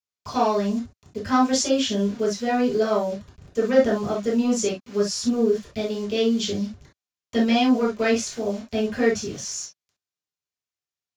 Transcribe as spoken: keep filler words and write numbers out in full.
calling. The conversation was very low. The rhythm of the music was smooth and engaging. The men were graceful and courteous.